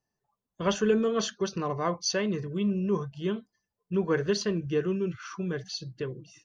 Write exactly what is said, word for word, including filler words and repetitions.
ɣas ulamma aseggas n ṛebɛa u tesɛin d win n uheggi n ugerdas aneggaru n unekcum ar tesdawit.